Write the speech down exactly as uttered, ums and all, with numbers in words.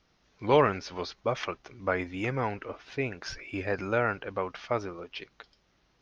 Lawrence was baffled by the amount of things he had learned about fuzzy logic.